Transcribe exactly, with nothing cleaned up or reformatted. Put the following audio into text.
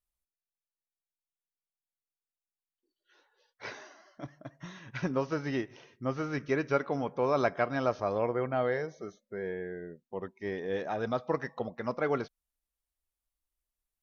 No sé si, no sé si quiere echar como toda la carne al asador de una vez, este, porque, eh, además porque como que no traigo el